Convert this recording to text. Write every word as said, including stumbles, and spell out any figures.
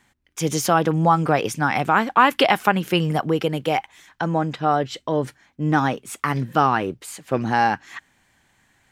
to decide on one greatest night ever. I, I get a funny feeling that we're going to get a montage of nights and vibes from her.